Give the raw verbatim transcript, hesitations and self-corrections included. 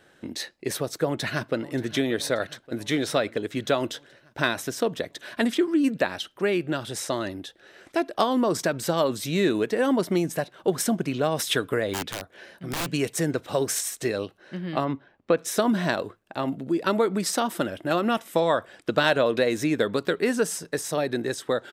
is what's going to happen in the junior cert, in the junior cycle, if you don't pass the subject. And if you read that, grade not assigned, that almost absolves you. It, it almost means that, oh, somebody lost your grade, or, or maybe it's in the post still. Mm-hmm. Um, but somehow, um, we and we're, we soften it. Now, I'm not for the bad old days either, but there is a, a side in this where